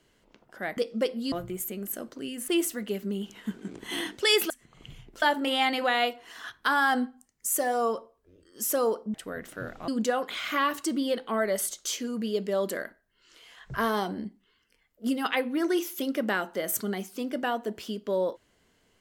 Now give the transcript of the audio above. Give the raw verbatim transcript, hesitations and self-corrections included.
Correct. But you all of these things, so please, please forgive me. Please love me anyway. Um, so, so word for all. You don't have to be an artist to be a builder. Um, you know, I really think about this when I think about the people